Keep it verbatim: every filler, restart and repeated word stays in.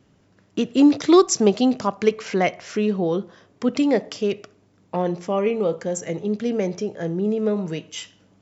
It includes making public flat freehold, putting a cap on foreign workers and implementing a minimum wage